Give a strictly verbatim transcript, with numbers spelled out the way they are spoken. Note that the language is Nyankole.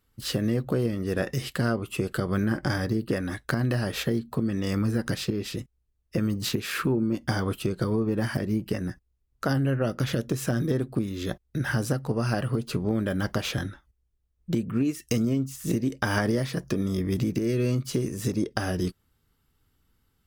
Ekishushani ekikweyongyera ehika aha bicweka buna ahari igana kandi aha shaaha ikumi n'emwe z'akasheeshe emigisha eshuume aha bucweka bubiri ahari igana kandi orwakashatu esande erikwija nihaza kuba hariho ekibunda n'akashana. Degrees enyingi ziri ahari ashatu n'ibiri reero enkye ziri ahari ikumi.